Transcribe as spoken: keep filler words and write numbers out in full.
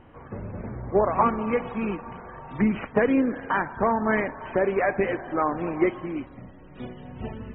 قرآن یکی بیشترین احکام شریعت اسلامی یکی